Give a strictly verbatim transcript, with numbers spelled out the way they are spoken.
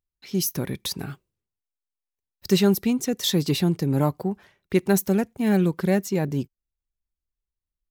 historyczna. W tysiąc pięćset sześćdziesiątym roku piętnastoletnia Lucrezia di